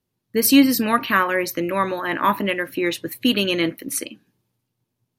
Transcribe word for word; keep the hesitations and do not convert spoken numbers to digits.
This uses more calories than normal and often interferes with feeding in infancy.